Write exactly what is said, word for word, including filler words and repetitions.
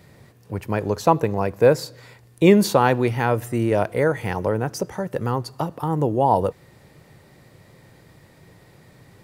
which might look something like this. Inside we have the uh, air handler, and that's the part that mounts up on the wall. That